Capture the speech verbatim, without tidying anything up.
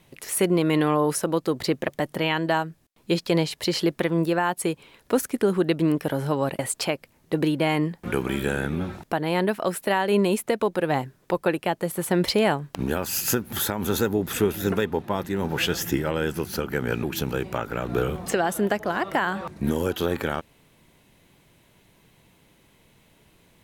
V Sydney minulou sobotu při Petr Janda. Ještě než přišli první diváci, poskytl hudebník rozhovor S Czech. Dobrý den. Dobrý den. Pane Jando, v Austrálii nejste poprvé. Po kolikáté jste sem přijel? Já se sám se sebou přijel, jsem tady po pátý nebo po šestý, ale je to celkem jedno, už jsem tady párkrát byl. Co vás sem tak láká? No, je to tady krásné.